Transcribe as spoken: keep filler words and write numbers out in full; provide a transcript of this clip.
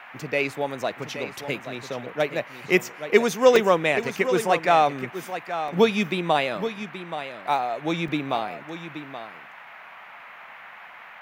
Today's woman's like, "What, you gonna take me somewhere?" Right? It's it was really romantic. It was like, um, it was like, um, "Will you be my own? Will you be my own? Uh, will you be mine? Will you be mine?"